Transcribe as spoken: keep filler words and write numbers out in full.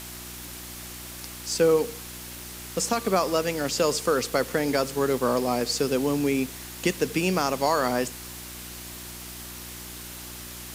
So let's talk about loving ourselves first by praying God's word over our lives so that when we get the beam out of our eyes,